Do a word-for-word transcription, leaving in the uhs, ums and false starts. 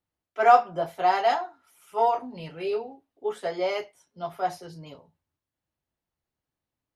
Prop de frare, forn i riu, ocellet, no faces niu.